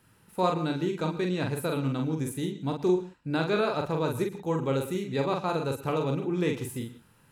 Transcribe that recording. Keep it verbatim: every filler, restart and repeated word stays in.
ಫಾರ್ಮ್ನಲ್ಲಿ ಕಂಪನಿಯ ಹೆಸರನ್ನು ನಮೂದಿಸಿ ಮತ್ತು ನಗರ ಅಥವಾ ಜಿಪ್ ಕೋಡ್ ಬಳಸಿ ವ್ಯವಹಾರದ ಸ್ಥಳವನ್ನು ಉಲ್ಲೇಖಿಸಿ.